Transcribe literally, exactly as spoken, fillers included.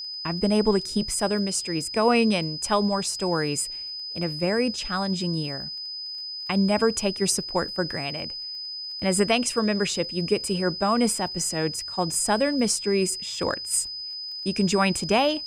I've been able to keep Southern Mysteries going and tell more stories in a very challenging year. I never take your support for granted. And as a thanks for membership, you get to hear bonus episodes called Southern Mysteries Shorts. You can join today